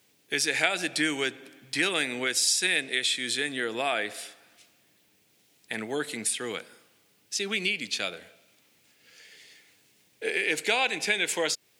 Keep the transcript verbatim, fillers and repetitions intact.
is it has to do with dealing with sin issues in your life and working through it. See, we need each other. If God intended for us